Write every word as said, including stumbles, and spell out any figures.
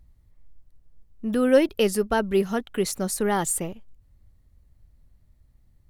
দূৰৈত এজোপা বৃহৎ কৃষ্ণচূড়া আছে।